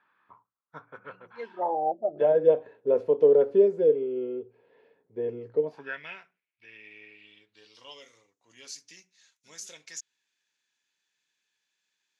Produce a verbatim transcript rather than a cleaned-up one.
Sí, es ropa, Ya, ya, las fotografías del, del, ¿cómo se llama? De, del rover Curiosity muestran que